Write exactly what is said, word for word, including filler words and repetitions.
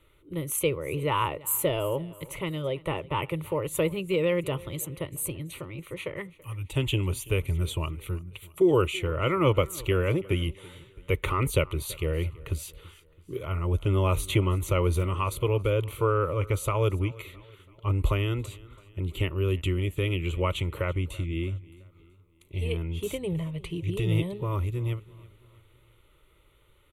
then stay where he's at. So it's kind of like that back and forth. So I think there were definitely some tense scenes for me, for sure. Oh, the tension was thick in this one, for for sure. I don't know about scary. I think the the concept is scary because, I don't know, within the last two months I was in a hospital bed for like a solid week, unplanned, and you can't really do anything. You're just watching crappy T V. And he, he didn't even have a T V, he didn't, man. Well, he didn't have...